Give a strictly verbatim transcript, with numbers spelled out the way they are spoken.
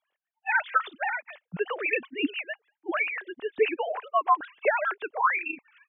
The latest news, players disabled among scattered debris.